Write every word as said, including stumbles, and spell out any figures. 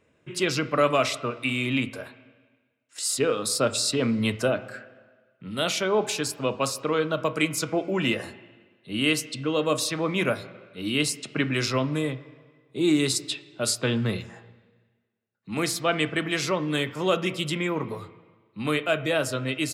те же права, что и элита. Все совсем не так. Наше общество построено по принципу Улья. Есть глава всего мира, есть приближенные и есть остальные. Мы с вами приближенные к владыке Демиургу. Мы обязаны